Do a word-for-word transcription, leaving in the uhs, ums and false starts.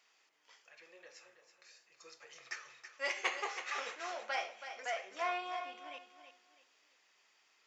I don't think that's how it works. It goes by income. No, but but but yeah, yeah, yeah, they do it.